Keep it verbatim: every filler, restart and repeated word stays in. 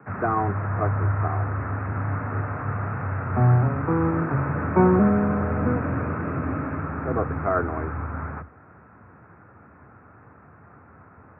Down, touches down. How about the car noise?